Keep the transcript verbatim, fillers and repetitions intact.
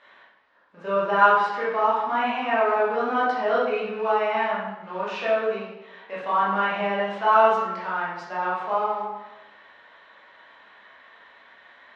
Though thou strip off my hair, I will not tell thee who I am, nor show thee, if on my head a thousand times thou fall.